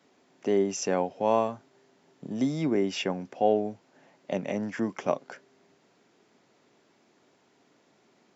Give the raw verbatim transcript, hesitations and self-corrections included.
Tay Seow Huah Lee Wei Song Paul and Andrew Clarke